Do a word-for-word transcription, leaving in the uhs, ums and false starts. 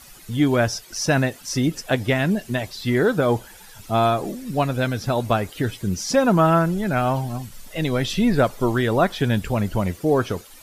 U S Senate seats again next year, though uh, one of them is held by Kyrsten Sinema, and, you know, well, anyway, she's up for re-election in twenty twenty-four. She'll